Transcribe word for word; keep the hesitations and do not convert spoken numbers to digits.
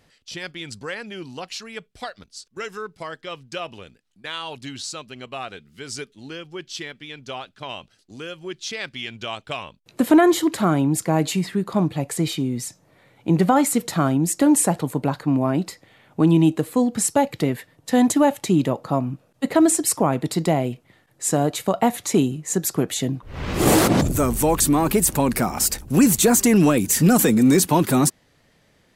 Champion's brand new luxury apartments, River Park of Dublin. Now do something about it. Visit live with champion dot com. live with champion dot com. The Financial Times guides you through complex issues. In divisive times, don't settle for black and white. When you need the full perspective, turn to F T dot com. Become a subscriber today. Search for F T subscription. The Vox Markets Podcast with Justin Waite. Nothing in this podcast